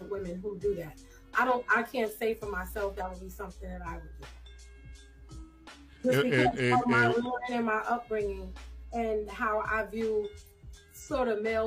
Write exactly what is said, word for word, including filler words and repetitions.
women who do that. I don't, I can't say for myself that would be something that I would do. Just because and, and, of my and, learning and my upbringing and how I view sort of male